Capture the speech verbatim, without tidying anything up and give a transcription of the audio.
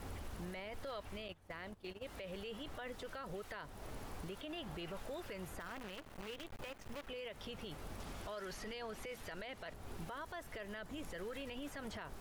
मैं तो अपने एग्जाम के लिए पहले ही पढ़ चुका होता, लेकिन एक बेवकूफ इंसान ने मेरी टेक्स्ट बुक ले रखी थी और उसने उसे समय पर वापस करना भी जरूरी नहीं समझा।